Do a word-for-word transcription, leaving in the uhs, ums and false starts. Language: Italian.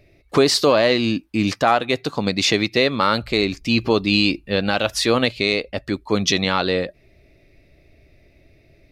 questo è il, il target, come dicevi te, ma anche il tipo di eh, narrazione che è più congeniale.